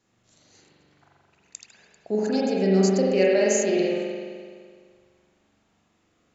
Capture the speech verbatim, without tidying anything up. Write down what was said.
кухня девяносто первая серия